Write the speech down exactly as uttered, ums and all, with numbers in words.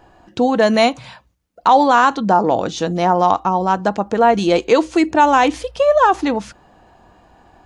né, ao lado da loja, né, ao, ao lado da papelaria. Eu fui pra lá e fiquei lá, falei, vou ficar